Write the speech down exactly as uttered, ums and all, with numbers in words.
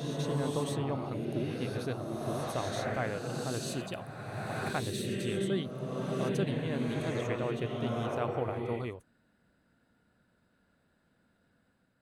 其实呢都是用很古典，就是很古早时代的人他的视角看的世界，所以呃这里面你开始学到一些定义，在后来都会有。